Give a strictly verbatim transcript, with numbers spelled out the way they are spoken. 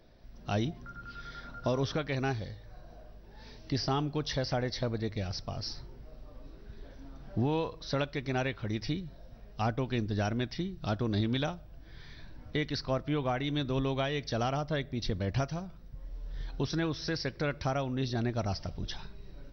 आई और उसका कहना है कि शाम को छः साढ़े छः बजे के आसपास वो सड़क के किनारे खड़ी थी, ऑटो के इंतज़ार में थी, ऑटो नहीं मिला। एक स्कॉर्पियो गाड़ी में दो लोग आए, एक चला रहा था, एक पीछे बैठा था। उसने उससे सेक्टर अट्ठारह उन्नीस जाने का रास्ता पूछा।